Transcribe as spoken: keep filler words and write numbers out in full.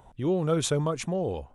You all know so much more.